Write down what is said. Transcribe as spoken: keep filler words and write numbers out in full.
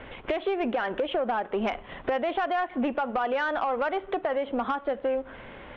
कृषि विज्ञान के शोधार्थी हैं। प्रदेशाध्यक्ष दीपक बालियान और वरिष्ठ प्रदेश महासचिव